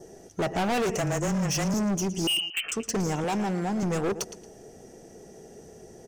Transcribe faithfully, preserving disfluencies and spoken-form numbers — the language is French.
La parole est à Madame Jeanine Dubié, pour soutenir l'amendement numéro